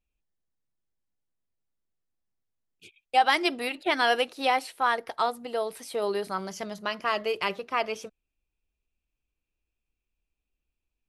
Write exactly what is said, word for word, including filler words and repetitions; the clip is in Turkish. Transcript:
Ya bence büyürken aradaki yaş farkı az bile olsa şey oluyorsun, anlaşamıyorsun. Ben kardeş, erkek kardeşim